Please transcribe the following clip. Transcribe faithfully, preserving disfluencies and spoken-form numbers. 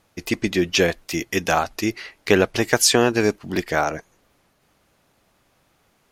i tipi di oggetti e dati che l'applicazione deve pubblicare.